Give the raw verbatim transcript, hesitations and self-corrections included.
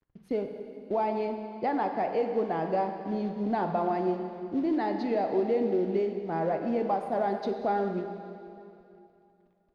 tewanye yana ka ego na-aga n'ihu na-abawanye. Ndị Naịjirịa ole na ole maara ihe gbasara nchekwa nri.